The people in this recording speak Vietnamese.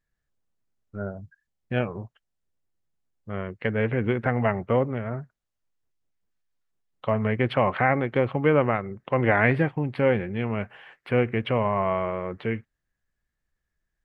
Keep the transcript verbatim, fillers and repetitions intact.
Ờ, nhưng- ờ, cái đấy phải giữ thăng bằng tốt nữa. Còn mấy cái trò khác nữa cơ, không biết là bạn con gái chắc không chơi nhỉ, nhưng mà chơi cái trò chơi